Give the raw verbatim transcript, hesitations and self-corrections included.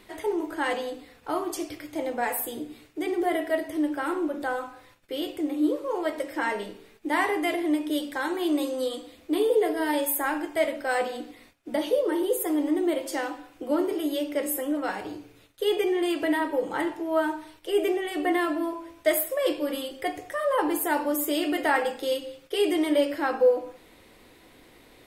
थन मुखारी औ झटक थन बासी, दिन भर कर थन काम बुता, पेट नहीं होवत खाली, दार दरहन के कामे नइये, नहीं लगाए साग तरकारी, दही मही संग नून मिर्चा, गोंद लिए कर संगवारी, के दिनड़े बनाबो मालपुआ, के दिनड़े बनाबो तस्मय पुरी, कतकाला बिसाबो सेब दाल के, के दिनड़े खाबो